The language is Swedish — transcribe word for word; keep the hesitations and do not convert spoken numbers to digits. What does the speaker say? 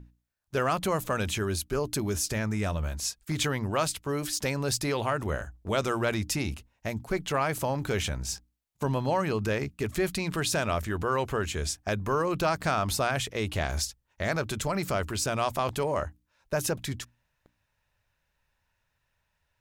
Their outdoor furniture is built to withstand the elements, featuring rust-proof stainless steel hardware, weather-ready teak, and quick-dry foam cushions. For Memorial Day, get fifteen percent off your Burrow purchase at burrow.com slash ACAST and up to twenty-five percent off outdoor. That's up to... T-